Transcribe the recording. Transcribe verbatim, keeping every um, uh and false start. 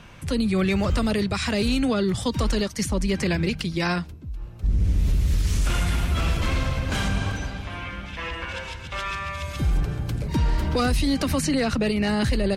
وطني لمؤتمر البحرين والخطة الاقتصادية الأمريكية. وفي تفاصيل أخبارنا خلال